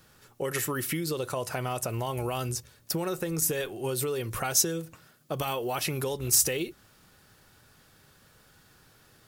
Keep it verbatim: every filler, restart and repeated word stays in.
or just refusal to call timeouts on long runs. It's one of the things that was really impressive about watching Golden State.